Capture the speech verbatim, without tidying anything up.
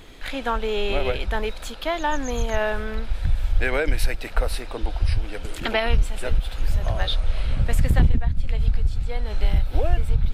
Pris dans les, ouais, ouais. dans les petits cas là, mais... Euh... Et ouais, mais ça a été cassé comme beaucoup de choses. Il y a, il y a ah bah oui, ça, ça, je trouve ça dommage. Parce que ça fait partie de la vie quotidienne des, ouais. des épluchures.